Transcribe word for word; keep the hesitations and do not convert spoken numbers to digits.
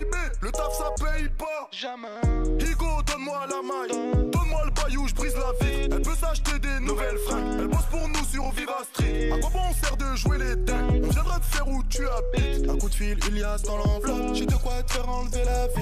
Le taf ça paye pas jamais. Higo, donne-moi la maille, donne-moi le baillou, je brise la vie. Elle peut s'acheter des nouvelles fringues, elle bosse pour nous sur Viva Street. À quoi bon on sert de jouer les dingues? On viendra te faire où tu habites. Un coup de fil, Ilias dans l'enveloppe, j'ai de quoi te faire enlever la vie.